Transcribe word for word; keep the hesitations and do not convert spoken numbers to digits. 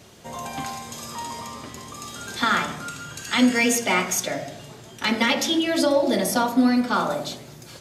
Hi, I'm Grace Baxter. I'm nineteen years old and a sophomore in college.